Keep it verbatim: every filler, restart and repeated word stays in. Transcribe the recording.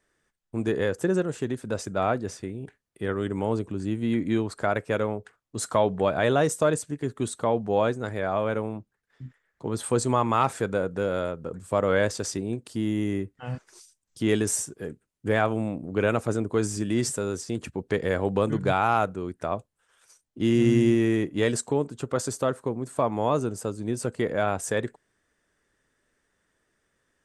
Um de- é, os três eram o xerife da cidade, assim, eram irmãos, inclusive, e, e os caras que eram os cowboys. Aí lá a história explica que os cowboys, na real, eram como se fosse uma máfia da, da- da- do faroeste, assim, que, É. que eles eh, ganhavam grana fazendo coisas ilícitas, assim, tipo, pe- eh, roubando Uhum. gado e tal. Hum. E, e aí eles contam, tipo, essa história ficou muito famosa nos Estados Unidos, só que a série